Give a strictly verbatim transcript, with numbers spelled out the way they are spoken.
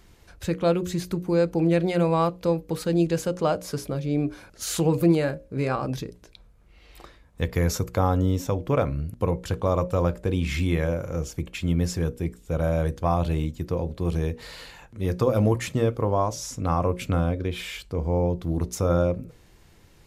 V překladu přistupuje poměrně nová, to posledních deset let se snažím slovně vyjádřit. Jaké je setkání s autorem pro překladatele, který žije s fikčními světy, které vytvářejí tito autoři? Je to emočně pro vás náročné, když toho tvůrce